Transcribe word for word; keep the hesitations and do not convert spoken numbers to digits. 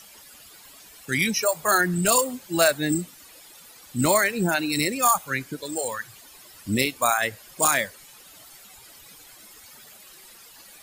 For you shall burn no leaven, nor any honey in any offering to the Lord made by fire.